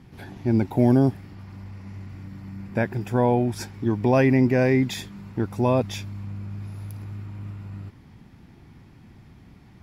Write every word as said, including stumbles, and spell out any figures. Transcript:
in the corner. That controls your blade engage, your clutch.